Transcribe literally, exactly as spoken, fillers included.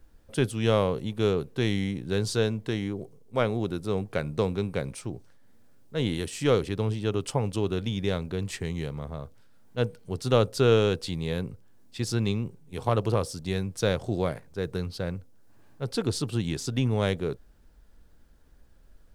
最主要一个对于人生、对于万物的这种感动跟感触，那也需要有些东西叫做创作的力量跟泉源嘛哈。那我知道这几年其实您也花了不少时间在户外，在登山，那这个是不是也是另外一个